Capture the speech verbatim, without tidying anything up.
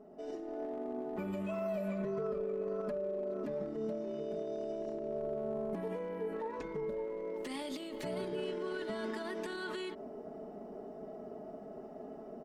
पहली पहली